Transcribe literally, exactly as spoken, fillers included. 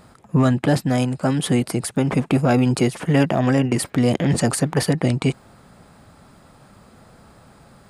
OnePlus nine comes with six point five five inches Flat AMOLED display and success pressure twenty.